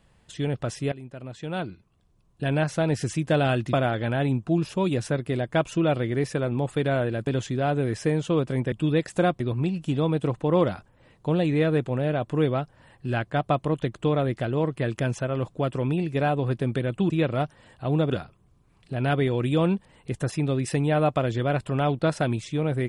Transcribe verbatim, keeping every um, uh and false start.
Estación Espacial Internacional. La NASA necesita la altitud para ganar impulso y hacer que la cápsula regrese a la atmósfera de la velocidad de descenso de treinta y dos extra de dos mil kilómetros por hora, con la idea de poner a prueba la capa protectora de calor que alcanzará los cuatro mil grados de temperatura Tierra a una hora. La nave Orión está siendo diseñada para llevar astronautas a misiones de